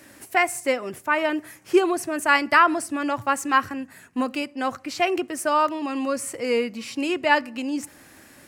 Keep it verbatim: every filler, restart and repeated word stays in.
Feste und Feiern. Hier muss man sein, da muss man noch was machen. Man geht noch Geschenke besorgen, man muss äh, die Schneeberge genießen.